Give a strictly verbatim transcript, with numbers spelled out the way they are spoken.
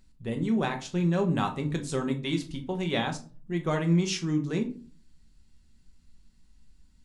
Then you actually know nothing concerning these people? He asked, regarding me shrewdly.